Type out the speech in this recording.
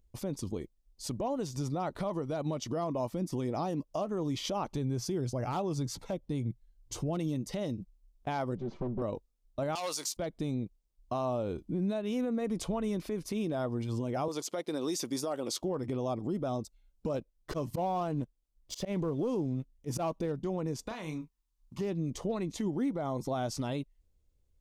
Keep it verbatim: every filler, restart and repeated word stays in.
offensively. Sabonis does not cover that much ground offensively, and I am utterly shocked in this series. Like, I was expecting twenty and ten averages from bro. Like, I was expecting uh, not even maybe twenty and fifteen averages. Like, I was expecting at least if he's not going to score to get a lot of rebounds. But Kevon Chamberlain is out there doing his thing, getting twenty-two rebounds last night.